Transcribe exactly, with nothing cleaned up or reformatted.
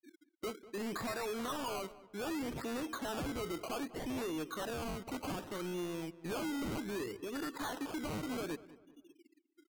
این کار اونا یا نشونه کامل بده کار چیه یا کار تو کارتونیه یا موزه یا رو تحصیل دار داره